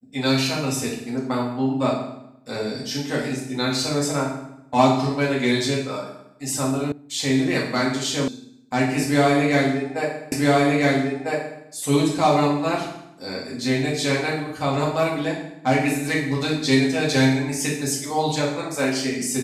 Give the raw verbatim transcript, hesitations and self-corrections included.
İnançlar nasıl etkilenir? Ben bunu da e, çünkü in- inançlar mesela bağ kurmaya da geleceğe dair insanların şeyleri ya bence şey herkes bir aile geldiğinde bir aile geldiğinde soyut kavramlar e, cennet cehennem gibi kavramlar bile herkesin direkt burada cenneti ya cehennemi hissetmesi gibi olacağından biz her şeyi